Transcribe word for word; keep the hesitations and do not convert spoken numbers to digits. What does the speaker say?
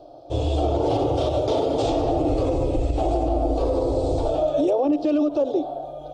ఎవని తెలుగు తల్లి